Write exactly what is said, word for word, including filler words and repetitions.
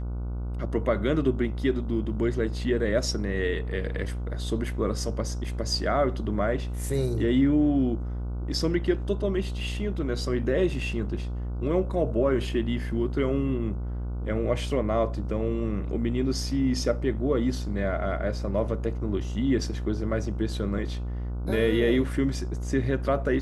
a propaganda do brinquedo do, do Buzz Lightyear é essa, né? É, é, é sobre exploração espacial e tudo mais. Sim. E aí o... E são brinquedos totalmente distintos, né? São ideias distintas. Um é um cowboy, um xerife, o outro é um, é um astronauta. Então o menino se, se apegou a isso, né? A, a essa nova tecnologia, essas coisas mais impressionantes. Né? E aí o filme se, se retrata isso